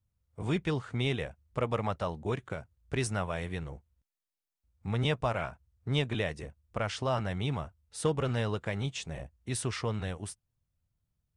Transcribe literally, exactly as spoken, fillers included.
Выпил хмеля, пробормотал горько, признавая вину. Мне пора. Не глядя, прошла она мимо, собранная лаконичная и сушеная уст.